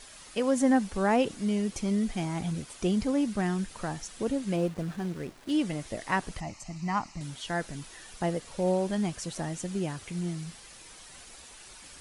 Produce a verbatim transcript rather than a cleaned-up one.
It was in a bright new tin pan, and its daintily browned crust would have made them hungry, even if their appetites had not been sharpened by the cold and exercise of the afternoon.